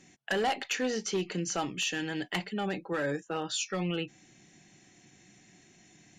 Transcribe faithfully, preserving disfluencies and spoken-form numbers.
Electricity consumption and economic growth are strongly